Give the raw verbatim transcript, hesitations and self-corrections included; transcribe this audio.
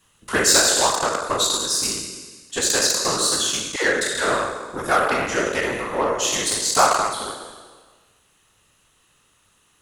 The princess walked up close to the sea, just as close as she dared to go, without danger of getting her royal shoes and stockings wet.